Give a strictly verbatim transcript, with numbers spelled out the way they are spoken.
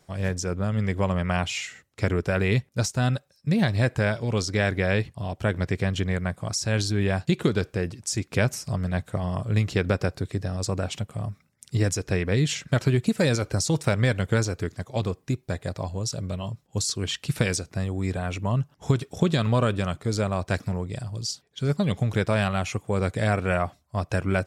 a jegyzetben, mindig valami más került elé, de aztán néhány hete Orosz Gergely, a Pragmatic Engineer-nek a szerzője, kiküldött egy cikket, aminek a linkjét betettük ide az adásnak a jegyzeteibe is, mert hogy ő kifejezetten szoftvermérnök vezetőknek adott tippeket ahhoz ebben a hosszú és kifejezetten jó írásban, hogy hogyan maradjanak közel a technológiához. És ezek nagyon konkrét ajánlások voltak erre a területre,